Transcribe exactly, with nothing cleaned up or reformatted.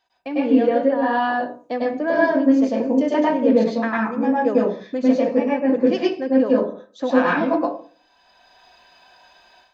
Em Em thì, hiểu, ờ, tức tức là là em em tức là mình sẽ không chê trách cái việc sống ảo, nhưng mà, kiểu, mình sẽ khuyến khích khuyến khích là, kiểu, sống ảo nhưng mà có